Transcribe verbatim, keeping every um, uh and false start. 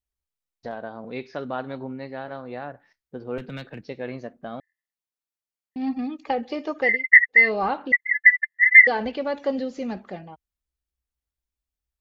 जा रहा हूँ, एक साल बाद में घूमने जा रहा हूँ यार, तो थोड़े तो मैं खर्चे कर ही सकता हूँ। हम्म हम्म, खर्चे तो कर ही सकते हो आप, जाने के बाद कंजूसी मत करना।